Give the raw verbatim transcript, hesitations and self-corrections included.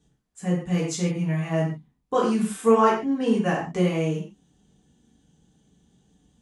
said Peg, shaking her head. "But you frightened me that day."